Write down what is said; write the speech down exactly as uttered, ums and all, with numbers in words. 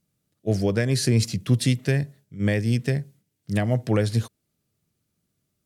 Овладени са институциите, медиите, няма полезни хора.